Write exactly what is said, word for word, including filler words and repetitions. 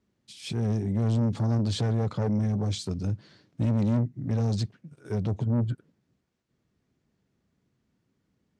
Şey, gözüm falan dışarıya kaymaya başladı. Ne bileyim birazcık e, dokuzuncu